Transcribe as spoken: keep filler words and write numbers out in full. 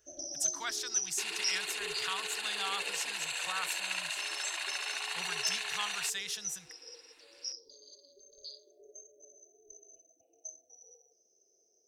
It's a question that we seek to answer in counseling offices and classrooms, over deep conversations and